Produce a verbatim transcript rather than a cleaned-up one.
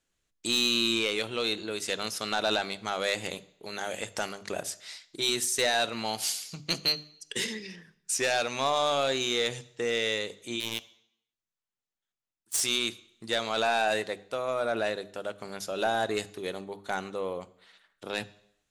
Y ellos lo, lo hicieron sonar a la misma vez, eh, una vez estando en clase. Y se armó. Se armó y este, y sí, llamó a la directora, la directora comenzó a hablar y estuvieron buscando